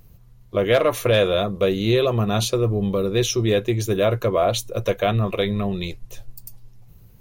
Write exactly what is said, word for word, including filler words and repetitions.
La Guerra Freda veié l'amenaça de bombarders soviètics de llarg abast atacant el Regne Unit.